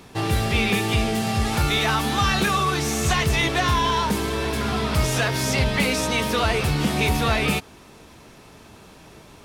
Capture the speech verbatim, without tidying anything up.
Береги, я молюсь за тебя, за все песни твои и твои.